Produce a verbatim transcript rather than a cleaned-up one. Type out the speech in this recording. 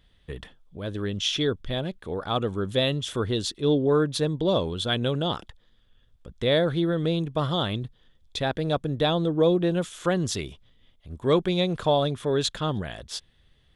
Whether in sheer panic or out of revenge for his ill words and blows, I know not. But there he remained behind, tapping up and down the road in a frenzy, and groping and calling for his comrades.